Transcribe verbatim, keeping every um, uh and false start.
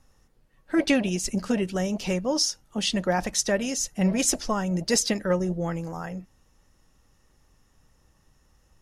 Her duties included laying cables, oceanographic studies, and resupplying the distant early warning line.